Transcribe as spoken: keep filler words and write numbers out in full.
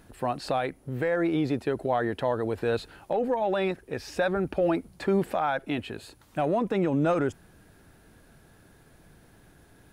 Front sight, very easy to acquire your target with this. Overall length is seven point two five inches. Now one thing you'll notice,